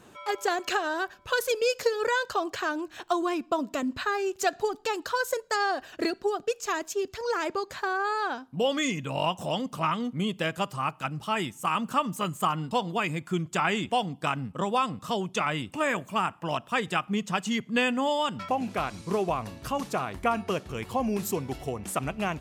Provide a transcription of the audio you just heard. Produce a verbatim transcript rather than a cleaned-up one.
อาจารย์คะพอซิมี่คือร่างของขลังเอาไว้ป้องกันภัยจากพวกแก๊งคอลเซ็นเตอร์หรือพวกมิจฉาชีพทั้งหลายบ่ค่ะบ่มีดอกของขลังมีแต่คาถากันภัยสามคำสั้นๆท่องไว้ให้ขึ้นใจป้องกันระวังเข้าใจแคล้วคลาดปลอดภัยจากมิจฉาชีพแน่นอนป้องกันระวังเข้าใจการเปิดเผยข้อมูลส่วนบุคคลสำนักงาน